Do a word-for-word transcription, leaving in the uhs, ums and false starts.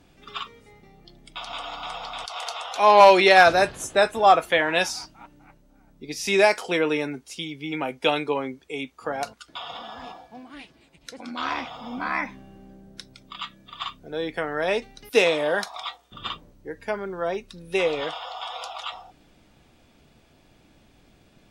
Oh yeah, that's that's a lot of fairness. You can see that clearly in the T V, my gun going ape crap. Oh my, oh my, oh my. I know you're coming right there. You're coming right there.